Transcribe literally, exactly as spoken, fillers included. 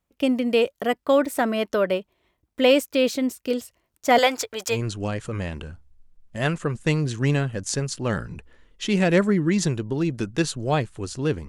സെക്കൻഡിന്റെ record സമയത്തോടെ PlayStation skills challenge വിജയി Kane's wife Amanda. And from things Rena had since learned, she had every reason to believe that this wife was living.